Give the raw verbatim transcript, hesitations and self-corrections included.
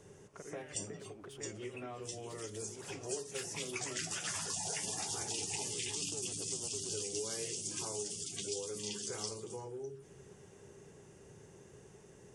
Secondly, we give now the water the vortex movement, and you can see the way how water moves out of the bubble.